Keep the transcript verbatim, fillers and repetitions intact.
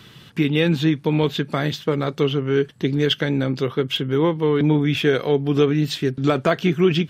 pieniędzy i pomocy państwa na to, żeby tych mieszkań nam trochę przybyło, bo mówi się o budownictwie dla takich ludzi,